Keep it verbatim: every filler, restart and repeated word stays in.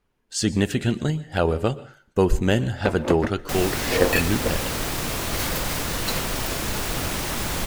Significantly, however, both men have a daughter called Shepenupet.